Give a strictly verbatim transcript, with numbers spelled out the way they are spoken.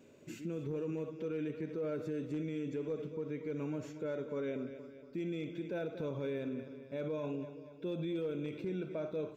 বিষ্ণু ধর্মোত্তরে লিখিত আছে, যিনি জগৎপতিকে নমস্কার করেন তিনি কৃতার্থ হয়েন এবং তদীয় নিখিল পাতক